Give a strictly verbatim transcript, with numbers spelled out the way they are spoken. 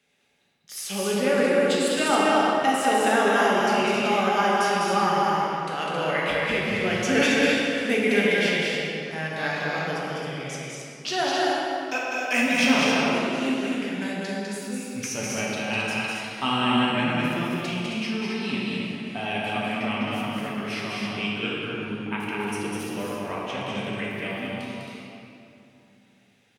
Solidarity, which is spelled S O L I D A R I T Y dot org if you'd like to make a donation and uh, help us with the business. Just, uh, and John, you recommend this? I'm so glad to ask. I'm a faculty teacher, Ian, uh, coming drama from Sean Baker, who afterwards did the floral project with the Great Building.